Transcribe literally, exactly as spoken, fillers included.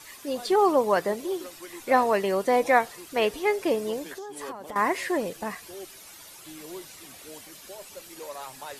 你救了我的命，让我留在这儿，每天给您割草打水吧。